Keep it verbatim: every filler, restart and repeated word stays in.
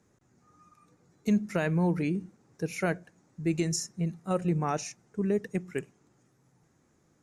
In Primorye, the rut begins in early March to late April.